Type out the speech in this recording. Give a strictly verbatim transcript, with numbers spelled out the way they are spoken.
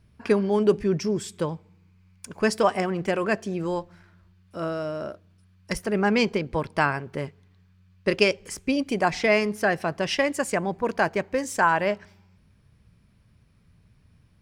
Che un mondo più giusto? Questo è un interrogativo eh, estremamente importante, perché spinti da scienza e fantascienza siamo portati a pensare